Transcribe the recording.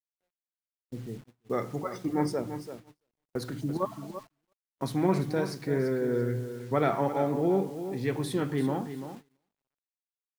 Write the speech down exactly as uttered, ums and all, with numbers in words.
Ok. Bah, pourquoi je te demande ça? Parce que tu vois, en ce moment, je tasque. euh, voilà, en, en gros, j'ai reçu un paiement